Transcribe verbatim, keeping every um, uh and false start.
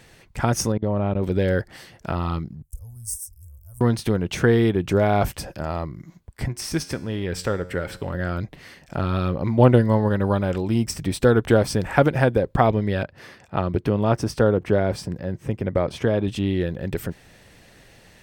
constantly going on over there. Um, always, you know, everyone's doing a trade, a draft. Um, consistently a startup drafts going on. Um, I'm wondering when we're going to run out of leagues to do startup drafts in. Haven't had that problem yet, um, but doing lots of startup drafts and, and thinking about strategy and, and different